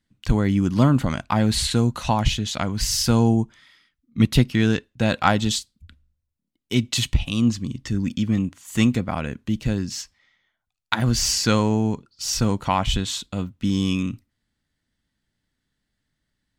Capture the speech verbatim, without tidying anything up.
to where you would learn from it. I was so cautious. I was so meticulous that I just, it just pains me to even think about it, because I was so, so cautious of being